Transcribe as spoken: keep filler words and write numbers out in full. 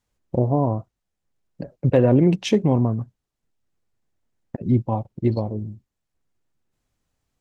Oha. Bedelli mi gidecek normal mi? İyi bari. İyi bari.